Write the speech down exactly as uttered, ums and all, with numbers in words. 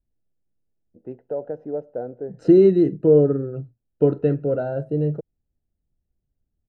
TikTok así bastante. Sí, di- por, por temporadas tienen